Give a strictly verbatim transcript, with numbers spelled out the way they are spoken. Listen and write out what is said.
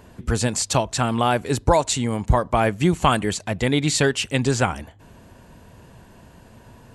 Presents Talk Time Live is brought to you in part by Viewfinders Identity Search and Design.